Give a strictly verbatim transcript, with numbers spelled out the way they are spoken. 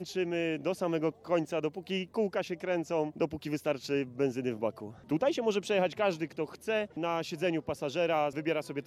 Kończymy do samego końca, dopóki kółka się kręcą, dopóki wystarczy benzyny w baku. Tutaj się może przejechać każdy, kto chce. Na siedzeniu pasażera wybiera sobie